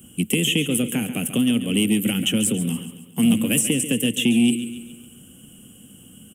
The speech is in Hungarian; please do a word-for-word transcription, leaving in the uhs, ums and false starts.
Itt térség az a Kárpát-kanyarban lévő Vrancsa zóna. Annak a veszélyeztetettségi